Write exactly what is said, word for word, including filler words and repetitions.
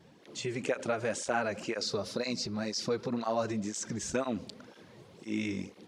Tive que atravessar aqui à sua frente, mas foi por uma ordem de inscrição e